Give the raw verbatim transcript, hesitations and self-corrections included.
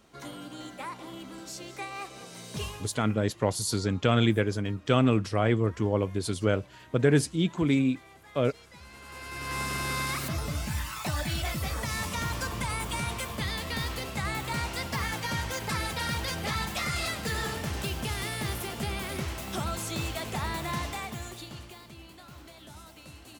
The standardized processes internally, there is an internal driver to all of this as well. But there is equally a